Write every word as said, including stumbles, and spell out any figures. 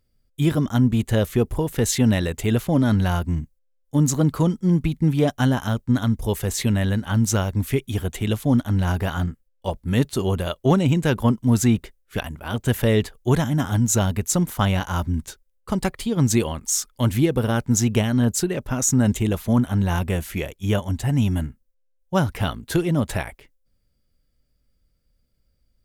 Ihrem Anbieter für professionelle Telefonanlagen. Unseren Kunden bieten wir alle Arten an professionellen Ansagen für ihre Telefonanlage an. Ob mit oder ohne Hintergrundmusik, für ein Wartefeld oder eine Ansage zum Feierabend. Kontaktieren Sie uns und wir beraten Sie gerne zu der passenden Telefonanlage für Ihr Unternehmen. Welcome to InnoTech.